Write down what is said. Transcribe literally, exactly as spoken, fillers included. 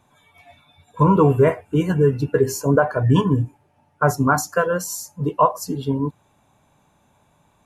Quando houver perda de pressão da cabine, as máscaras de oxigênio